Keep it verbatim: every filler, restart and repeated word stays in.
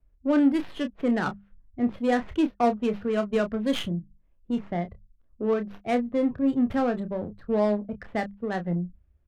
One district's enough, and Sviazhsky is obviously of the opposition," he said, words evidently intelligible to all except Levin.